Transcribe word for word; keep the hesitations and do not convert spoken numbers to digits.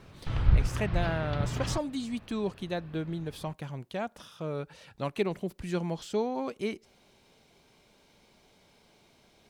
Extrait d'un soixante-dix-huit tours qui date de mille neuf cent quarante-quatre, euh, dans lequel on trouve plusieurs morceaux et